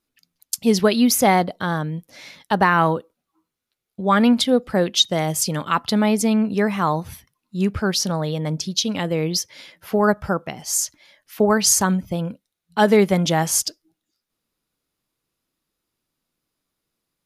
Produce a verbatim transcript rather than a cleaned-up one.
is what you said um, about wanting to approach this, you know, optimizing your health, you personally, and then teaching others for a purpose, for something other than just